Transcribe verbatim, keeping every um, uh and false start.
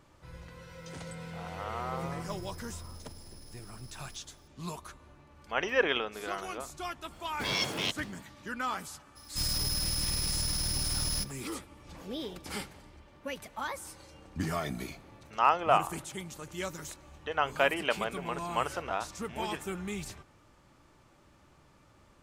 மனிதர்கள் வந்துக்கறானுங்க. Sigmund, your knives. Meat. Meat. Wait, us? Behind me. நாங்களா? If they change like the others. டேய் நான் கறி இல்ல மனுஷன் மனுஷன்டா.